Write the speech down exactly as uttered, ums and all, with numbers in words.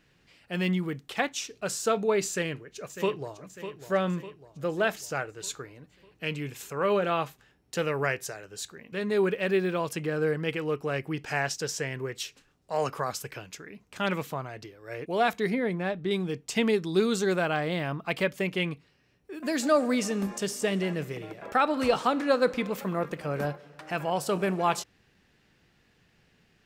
And then you would catch a Subway sandwich, a foot long, from the left side of the screen, and you'd throw it off to the right side of the screen. Then they would edit it all together and make it look like we passed a sandwich all across the country. Kind of a fun idea, right? Well, after hearing that, being the timid loser that I am, I kept thinking, there's no reason to send in a video. Probably a hundred other people from North Dakota have also been watching